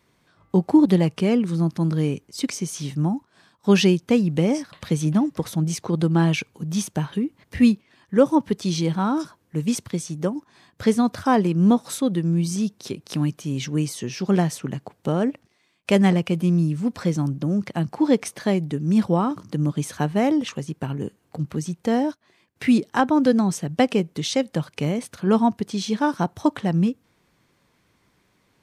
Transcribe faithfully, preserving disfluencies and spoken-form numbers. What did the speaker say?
au cours de laquelle vous entendrez successivement Roger Taillibert, président, pour son discours d'hommage aux disparus, puis Laurent Petit-Gérard, le vice-président, présentera les morceaux de musique qui ont été joués ce jour-là sous la coupole. Canal Académie vous présente donc un court extrait de Miroir de Maurice Ravel, choisi par le compositeur, puis, abandonnant sa baguette de chef d'orchestre, Laurent Petit-Gérard a proclamé